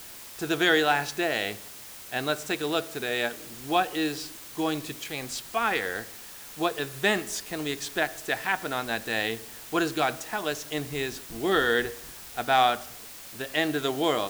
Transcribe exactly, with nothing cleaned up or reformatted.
to the very last day. And let's take a look today at what is going to transpire. What events can we expect to happen on that day? What does God tell us in his word about the end of the world?